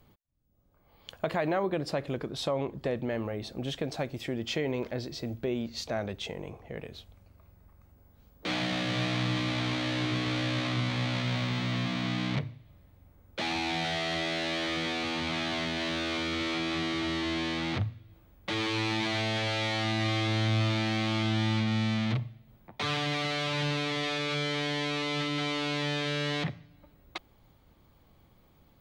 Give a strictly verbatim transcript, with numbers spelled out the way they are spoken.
Okay, now we're going to take a look at the song Dead Memories. I'm just going to take you through the tuning as it's in B standard tuning. Here it is.